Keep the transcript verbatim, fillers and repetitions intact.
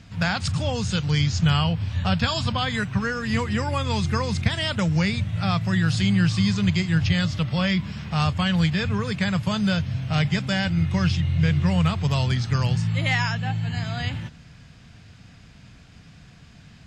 That's close, at least now. Uh, tell us about your career. You, you're one of those girls kind of had to wait uh, for your senior season to get your chance to play. Uh, finally did. Really kind of fun to uh, get that. And, of course, you've been growing up with all these girls. Yeah, definitely.